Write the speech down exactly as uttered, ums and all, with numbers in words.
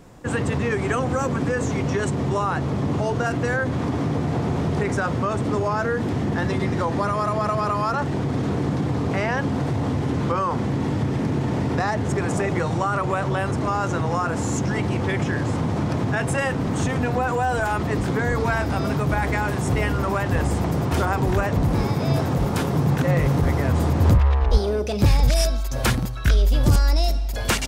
What is it to do? You don't rub with this, you just blot. Hold that there, picks up most of the water, and then you're gonna go wada wada wada wada wada, and boom. That is gonna save you a lot of wet lens cloths and a lot of streaky pictures. That's it, shooting in wet weather. Um, it's very wet. I'm gonna go back out and stand in the wetness. So have a wet day, I guess. You can have it if you want it.